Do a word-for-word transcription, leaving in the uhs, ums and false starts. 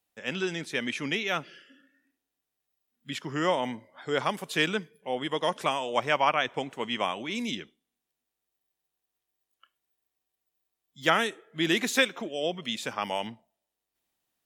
anledning til at missionere. Vi skulle høre, om, høre ham fortælle, og vi var godt klar over, at her var der et punkt, hvor vi var uenige. Jeg ville ikke selv kunne overbevise ham om,